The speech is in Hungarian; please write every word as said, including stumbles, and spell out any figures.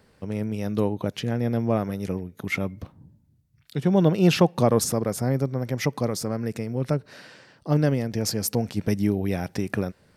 én milyen dolgokat csinálni, hanem valamennyire logikusabb. Úgyhogy mondom, én sokkal rosszabbra számítottam, nekem sokkal rosszabb emlékeim voltak, ami nem jelenti azt, hogy a Stone Keep egy jó játék lenne.